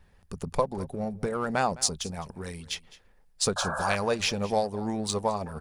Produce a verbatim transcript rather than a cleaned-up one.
But the public won't bear him out, such an outrage, such a violation of all the rules of honor.